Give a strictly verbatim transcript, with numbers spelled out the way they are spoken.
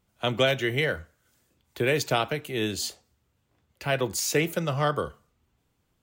I'm glad you're here. Today's topic is titled Safe in the Harbor.